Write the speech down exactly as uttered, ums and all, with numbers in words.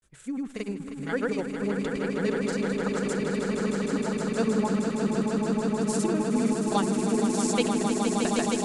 If you think regular